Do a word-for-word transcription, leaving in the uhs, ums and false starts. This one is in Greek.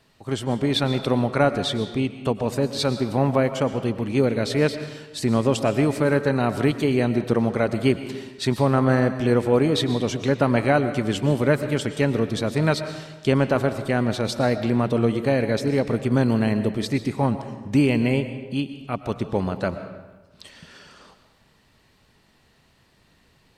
που χρησιμοποίησαν οι τρομοκράτες, οι οποίοι τοποθέτησαν τη βόμβα έξω από το Υπουργείο Εργασίας στην οδό Σταδίου, φέρεται να βρει και η αντιτρομοκρατική. Σύμφωνα με πληροφορίες, η μοτοσυκλέτα μεγάλου κυβισμού βρέθηκε στο κέντρο της Αθήνας και μεταφέρθηκε άμεσα στα εγκληματολογικά εργαστήρια προκειμένου να εντοπιστεί τυχόν ντι εν έι ή αποτυπώματα.